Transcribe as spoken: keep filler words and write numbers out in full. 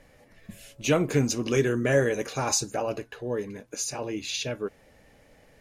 Junkins would later marry the class valedictorian Sally Shever.